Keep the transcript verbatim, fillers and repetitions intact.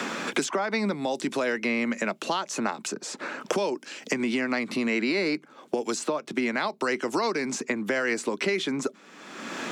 Describing the multiplayer game in a plot synopsis, quote, in the year nineteen eighty-eight, what was thought to be an outbreak of rodents in various locations